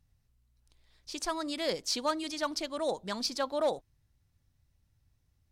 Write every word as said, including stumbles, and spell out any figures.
시청은 이를 직원 유지 정책으로 명시적으로